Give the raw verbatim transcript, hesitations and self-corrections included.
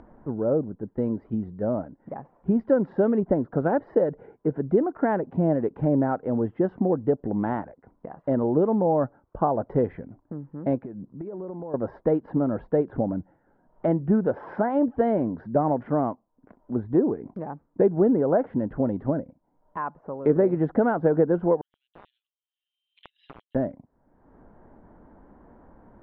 the road with the things he's done. Yes. He's done so many things, because I've said if a Democratic candidate came out and was just more diplomatic yes. and a little more politician mm-hmm. and could be a little more of a statesman or stateswoman and do the same things Donald Trump was doing, yeah. they'd win the election in twenty twenty. Absolutely. If they could just come out and say, okay, this is what we're saying.